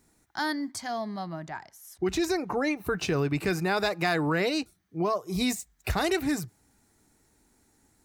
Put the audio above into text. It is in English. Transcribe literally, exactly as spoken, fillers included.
Until Momo dies. Which isn't great for Chili because now that guy Ray, well, he's kind of his